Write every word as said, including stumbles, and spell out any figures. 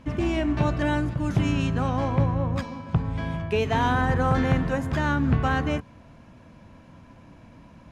Tiempo transcurrido quedaron en tu estampa de